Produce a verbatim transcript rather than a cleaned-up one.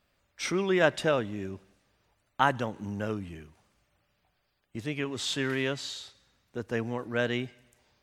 Truly I tell you, I don't know you. You think it was serious that they weren't ready?